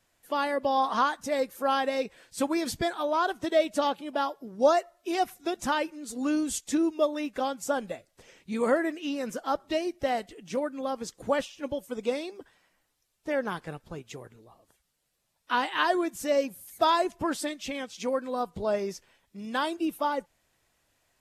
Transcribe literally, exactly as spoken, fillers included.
Fireball Hot Take Friday. So we have spent a lot of today talking about what if the Titans lose to Malik on Sunday. You heard in Ian's update that Jordan Love is questionable for the game. They're not going to play Jordan Love. I, I would say five percent chance Jordan Love plays, ninety-five